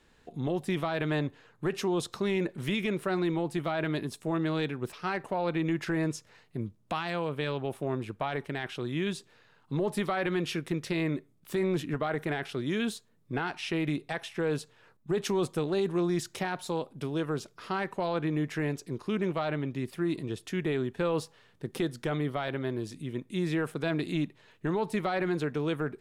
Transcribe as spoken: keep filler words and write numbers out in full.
Multivitamin. Ritual's clean, vegan-friendly multivitamin is formulated with high-quality nutrients in bioavailable forms your body can actually use. A multivitamin should contain things your body can actually use, not shady extras. Ritual's delayed-release capsule delivers high-quality nutrients, including vitamin D three, in just two daily pills. The kids' gummy vitamin is even easier for them to eat. Your multivitamins are delivered